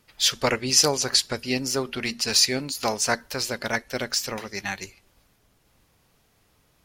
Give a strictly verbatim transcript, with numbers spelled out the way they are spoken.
Supervisa els expedients d'autoritzacions dels actes de caràcter extraordinari.